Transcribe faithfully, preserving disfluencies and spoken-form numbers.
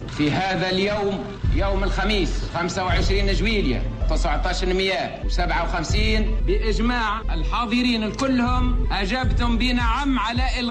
في هذا اليوم يوم الخميس خمسة وعشرين جويلية تسعة عشر مئة وسبعة وخمسين بإجماع الحاضرين كلهم أجبتم بنعم على